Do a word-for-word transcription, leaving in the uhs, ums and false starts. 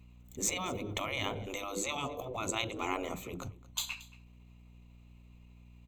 Ziwa Victoria ndilo ziwa kubwa zaidi barani Afrika.